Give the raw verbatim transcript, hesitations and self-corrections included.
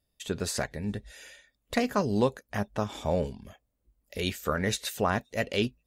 To the second, take a look at the home. A furnished flat at eight